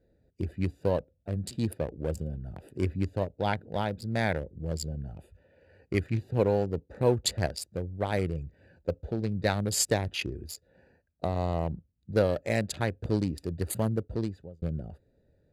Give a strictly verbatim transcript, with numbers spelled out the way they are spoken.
if you thought Antifa wasn't enough, if you thought Black Lives Matter wasn't enough, if you thought all the protests, the rioting, the pulling down of statues, um, the anti-police, the defund the police wasn't enough,